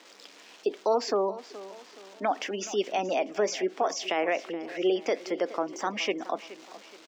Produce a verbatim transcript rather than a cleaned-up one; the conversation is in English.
It also not receive any adverse reports directly related to the consumption of